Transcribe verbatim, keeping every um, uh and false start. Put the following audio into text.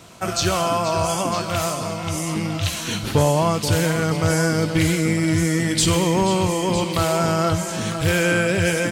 جانم فاطمه بی تو من